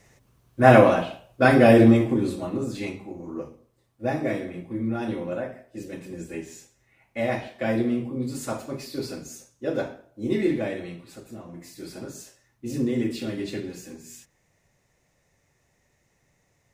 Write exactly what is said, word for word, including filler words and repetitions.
Merhabalar, ben gayrimenkul uzmanınız Cenk Uğurlu. Ben Gayrimenkul Ümraniye olarak hizmetinizdeyiz. Eğer gayrimenkulünüzü satmak istiyorsanız ya da yeni bir gayrimenkul satın almak istiyorsanız bizimle iletişime geçebilirsiniz.